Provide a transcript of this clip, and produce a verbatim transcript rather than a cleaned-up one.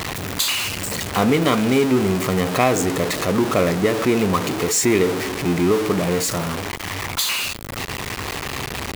Amina Mnidu ni mfanyakazi katika duka la Jacqueline Mwakipesile lililopo Dar es Salaam.